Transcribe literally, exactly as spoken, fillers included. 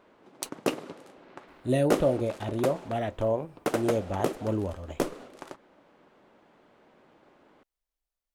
Lew tonge ariyo maratong' nie bath moluorore.